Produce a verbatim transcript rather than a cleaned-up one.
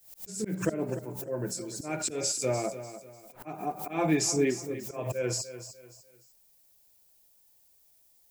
Just an incredible performance. It was not just, uh, obviously, Valdez